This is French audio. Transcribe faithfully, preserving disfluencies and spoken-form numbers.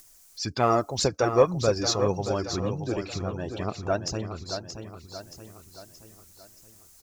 C'est un concept album basé sur le roman éponyme de l'écrivain américain Dan Simmons.